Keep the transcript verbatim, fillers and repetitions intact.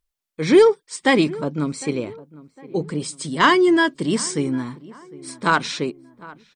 Жил старик в одном селе. У крестьянина три сына. Старший